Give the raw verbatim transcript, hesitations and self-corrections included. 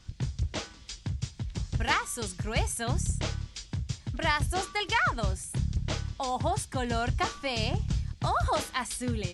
Brazos gruesos. Brazos delgados. Ojos color café. Ojos azules.